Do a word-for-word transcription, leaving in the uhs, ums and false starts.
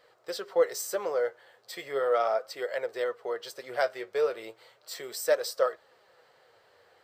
This report is similar to your uh, to your end of day report, just that you have the ability to set a start.